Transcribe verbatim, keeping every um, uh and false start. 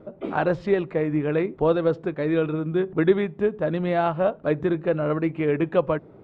அரசியல் கைதிகளை போதை வஸ்து கைதிகளிலிருந்து விடுவித்து தனிமையாக வைத்திருக்க நடவடிக்கை எடுக்கப்பட்டு